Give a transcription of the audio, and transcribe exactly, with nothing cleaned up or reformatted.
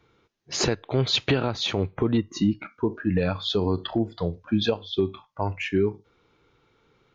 Cette conspiration politique populaire se retrouve dans plusieurs autres peintures.